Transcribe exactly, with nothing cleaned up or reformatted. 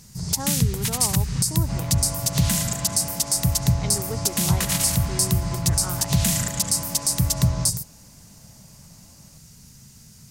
tell you it all beforehand. And the wicked light gleamed in her eyes.